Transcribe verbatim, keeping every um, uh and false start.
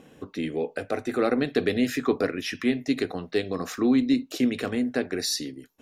motivo è particolarmente benefico per recipienti che contengono fluidi chimicamente aggressivi.